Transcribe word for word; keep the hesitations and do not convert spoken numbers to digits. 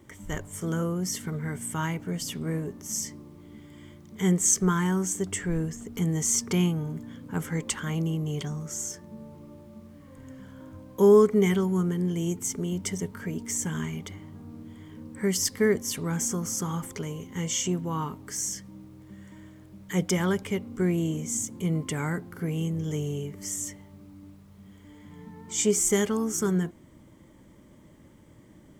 that flows from her fibrous roots and smiles the truth in the sting of her tiny needles. Old Nettlewoman leads me to the creek side. Her skirts rustle softly as she walks. A delicate breeze in dark green leaves. She settles on the